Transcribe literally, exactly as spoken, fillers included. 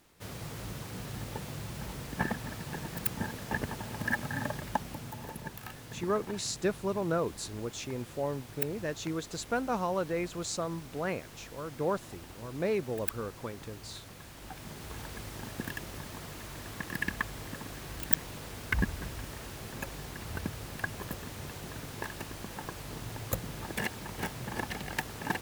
She wrote me stiff little notes in which she informed me that she was to spend the holidays with some Blanche, or Dorothy, or Mabel of her acquaintance.